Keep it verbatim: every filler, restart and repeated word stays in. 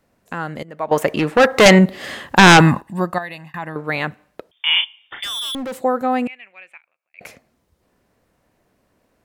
um, in the bubbles that you've worked in um, regarding how to ramp before going in, and what does that look like?